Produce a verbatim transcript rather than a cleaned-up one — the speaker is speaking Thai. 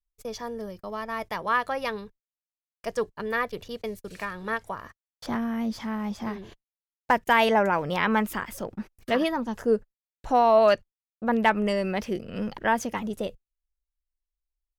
PlayStation เลยก็ว่าได้แต่ว่าก็ยังกระจุกอำนาจอยู่ที่เป็นศูนย์กลางมากกว่าใช่ใช่ใช่ปัจจัยเหล่าๆนี้มันสะสมแล้วที่สำคัญคือพอมันดำเนินมาถึงรัชกาลที่เจ็ด